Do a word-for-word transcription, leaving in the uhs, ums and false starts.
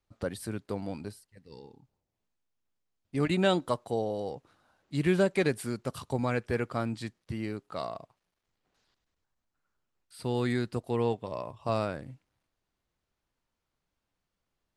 ったりすると思うんですけど、よりなんかこう、いるだけでずっと囲まれてる感じっていうか、そういうところが、はい。